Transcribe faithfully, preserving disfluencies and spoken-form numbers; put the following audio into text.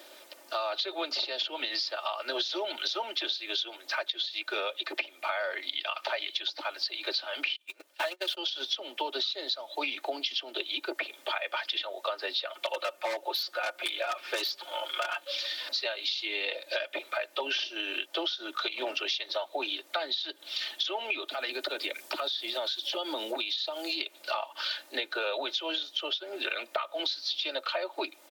啊，这个问题先说明一下啊，那个 Zoom Zoom 就是一个 Zoom， 它就是一个一个品牌而已啊，它也就是它的这一个产品，它应该说是众多的线上会议工具中的一个品牌吧。就像我刚才讲到的，包括 Skype 啊、FaceTime 啊这样一些呃品牌都是都是可以用作线上会议，但是 Zoom 有它的一个特点，它实际上是专门为商业啊那个为做做生意的人、大公司之间的开会。